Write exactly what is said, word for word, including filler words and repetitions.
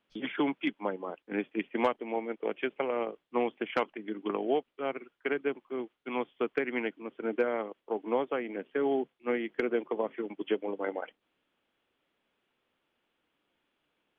e și un pic mai mare. Este estimat în momentul acesta la nouă sute șapte virgulă opt, dar credem că când o să termine, când o să ne dea prognoza, I N S-ul, noi credem că va fi un buget mult mai mare.